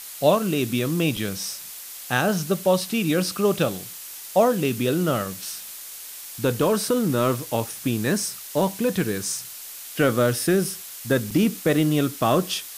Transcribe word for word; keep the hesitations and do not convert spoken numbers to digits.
or labium majus, as the posterior scrotal or labial nerves. The dorsal nerve of penis or clitoris traverses the deep perineal pouch